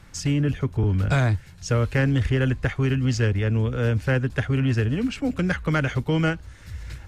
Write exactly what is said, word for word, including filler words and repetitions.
سين الحكومة آه. سواء كان من خلال التحويل الوزاري، يعني في هذا التحويل الوزاري يعني مش ممكن نحكم على حكومة